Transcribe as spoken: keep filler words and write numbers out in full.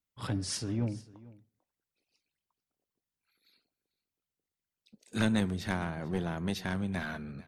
很实用 แล้วในวิชาเวลาไม่ช้าไม่นาน